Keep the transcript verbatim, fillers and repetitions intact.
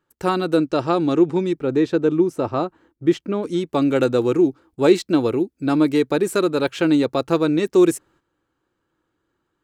ರಾಜಸ್ಥಾನದಂತಹ ಮರುಭೂಮಿ ಪ್ರದೇಶದಲ್ಲೂ ಸಹ ಬಿಷ್ಣೋಈ ಪಂಗಡದವರು, ವೈಷ್ಣವರು, ನಮಗೆ ಪರಿಸರದ ರಕ್ಷಣೆಯ ಪಥವನ್ನೇ ತೋರಿಸಿಕೊಟ್ಟರು.